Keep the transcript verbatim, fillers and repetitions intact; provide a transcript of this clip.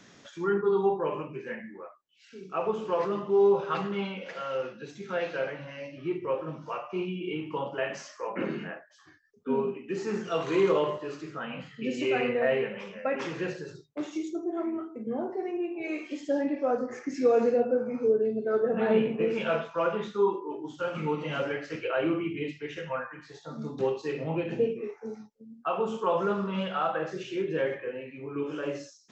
Student को तो वो प्रॉब्लम प्रेजेंट हुआ, अब उस प्रॉब्लम को हमने जस्टिफाई कर रहे हैं कि ये प्रॉब्लम वाकई एक कॉम्प्लेक्स प्रॉब्लम है, तो this is a way of justifying कि ये है या नहीं है। बट जस्ट उस चीज को फिर हम इग्नोर करेंगे कि इस तरह के प्रोजेक्ट्स किसी और जगह पर भी हो रहे हैं, मतलब अगर हमारे देखिए अब प्रोजेक्ट्स तो उस तरह के होते हैं, अब लेट्स से कि IoT based patient monitoring system तो बहुत से होंगे नहीं, अब उस प्रॉब्लम में आप ऐसे शेड्स ऐड करें कि वो लोकलाइज